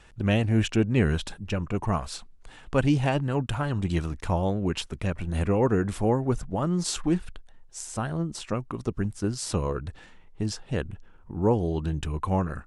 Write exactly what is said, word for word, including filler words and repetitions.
The man who stood nearest jumped across, but he had no time to give the call which the captain had ordered, for with one swift, silent stroke of the prince's sword, his head rolled into a corner.